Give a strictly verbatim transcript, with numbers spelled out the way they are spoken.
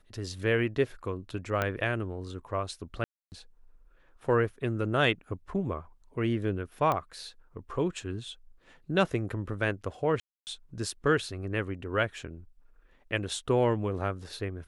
It is very difficult to drive animals across the plains, for if in the night a puma or even a fox approaches, nothing can prevent the horses dispersing in every direction, and a storm will have the same effect.